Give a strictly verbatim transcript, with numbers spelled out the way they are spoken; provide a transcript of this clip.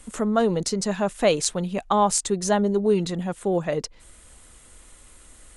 for a moment into her face when he asked to examine the wound in her forehead.